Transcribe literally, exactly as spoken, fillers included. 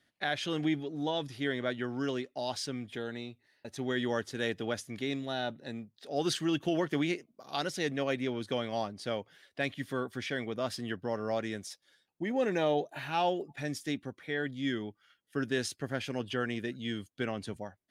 Ashlyn, we've loved hearing about your really awesome journey to where you are today at the Weston Game Lab and all this really cool work that we honestly had no idea what was going on. So thank you for, for sharing with us and your broader audience. We want to know how Penn State prepared you for this professional journey that you've been on so far.